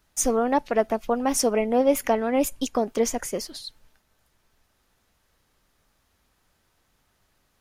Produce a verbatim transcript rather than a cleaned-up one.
Sobre una plataforma sobre nueve escalones y con tres accesos.